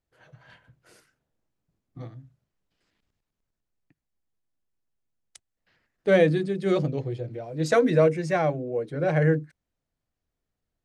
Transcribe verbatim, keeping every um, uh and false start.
嗯，对，就就就有很多回旋镖。就相比较之下，我觉得还是